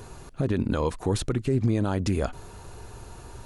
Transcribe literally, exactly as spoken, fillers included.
I didn't know, of course, but it gave me an idea.